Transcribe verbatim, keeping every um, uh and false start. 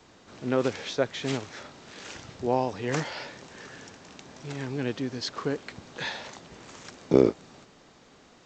another section of wall here. Yeah, I'm gonna do this quick. Uh.